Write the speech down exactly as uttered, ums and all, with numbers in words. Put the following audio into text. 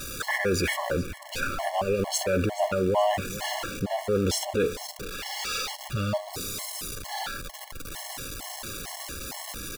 crazy shit. Like, honestly, I just don't know why. Never understood it. Uh,